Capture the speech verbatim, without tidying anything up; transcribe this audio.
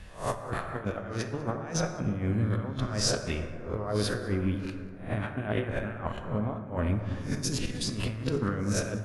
I was very weak, and I had been out one morning. Missus Pearson came to the room that